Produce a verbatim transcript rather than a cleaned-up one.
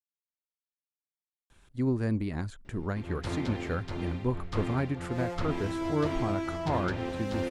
You will then be asked to write your signature in a book provided for that purpose or upon a card to be